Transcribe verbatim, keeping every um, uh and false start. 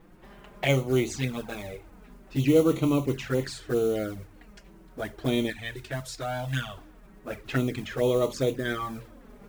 every single day. Did you ever come up with tricks for, uh, like, playing it handicap style? No. Like, turn the controller upside down,